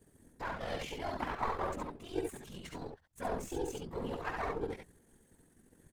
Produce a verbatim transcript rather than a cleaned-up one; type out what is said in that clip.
当个石油大报告中第一次提出走新型工业化道路的。